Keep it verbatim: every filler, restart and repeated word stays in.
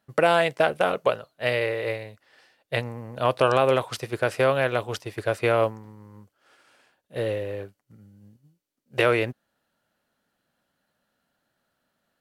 Prime, tal, tal. Bueno, eh, en otro lado la justificación es la justificación eh, de hoy en